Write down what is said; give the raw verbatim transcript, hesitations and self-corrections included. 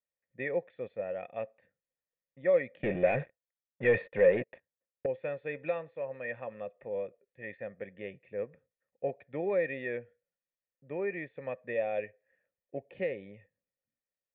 det är också så här att jag är kille, jag är straight. Och sen så ibland så har man ju hamnat på till exempel gayklubb. Och då är det ju, då är det ju som att det är okej